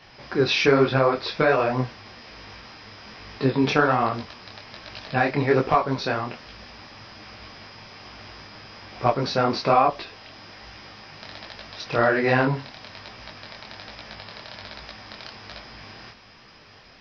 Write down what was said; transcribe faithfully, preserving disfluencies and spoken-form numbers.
This shows how it's failing. Didn't turn on. Now you can hear the popping sound. Popping sound stopped. Start again.